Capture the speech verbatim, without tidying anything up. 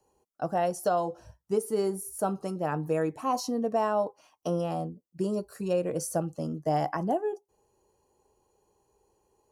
Okay, so this is something that I'm very passionate about, and being a creator is something that I never